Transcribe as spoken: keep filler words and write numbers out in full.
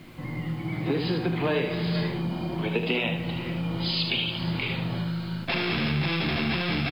This is the place where the dead speak.